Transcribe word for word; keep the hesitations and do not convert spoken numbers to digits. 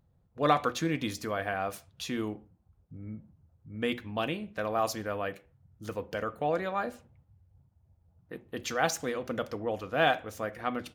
what opportunities do I have to m- make money that allows me to like live a better quality of life? It, it drastically opened up the world of that with like how much